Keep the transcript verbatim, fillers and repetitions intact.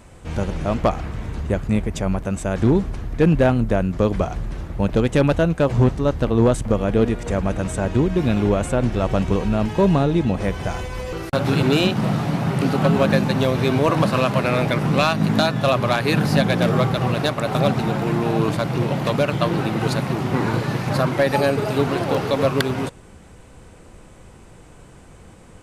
terdampak, yakni Kecamatan Sadu, Dendang, dan Berba. Untuk Kecamatan Karhutla terluas berada di Kecamatan Sadu dengan luasan delapan puluh enam koma lima hektar. Satu ini untuk Kabupaten Tanjung Timur, masalah penanganan karhutla kita telah berakhir siaga darurat karhutlanya pada tanggal tiga puluh satu Oktober tahun dua ribu dua puluh satu. Sampai dengan tiga puluh satu Oktober dua ribu dua puluh satu